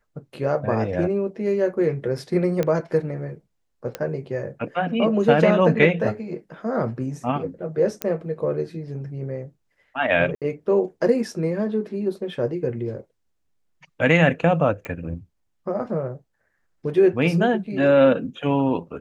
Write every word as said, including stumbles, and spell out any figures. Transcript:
क्या अरे बात ही यार, नहीं होती है, या कोई इंटरेस्ट ही नहीं है बात करने में, पता नहीं क्या है। पता नहीं, और मुझे सारे जहाँ लोग तक गए लगता है कहाँ। कि हाँ, बिजी हाँ। अपना व्यस्त है अपने कॉलेज की जिंदगी में। हाँ यार। और एक तो अरे स्नेहा जो थी उसने शादी कर लिया। अरे यार, क्या बात कर रहे हैं। हाँ हाँ। मुझे वही ना, उसने क्योंकि अ, जो